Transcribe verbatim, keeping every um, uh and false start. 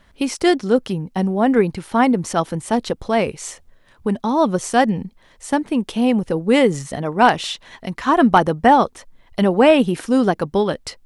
He stood looking and wondering to find himself in such a place, when all of a sudden something came with a whiz and a rush and caught him by the belt, and away he flew like a bullet.